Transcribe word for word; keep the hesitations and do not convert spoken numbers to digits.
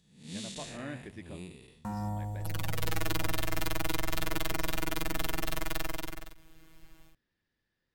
Il n'y en a pas un que t'es comme... Ouais, ben...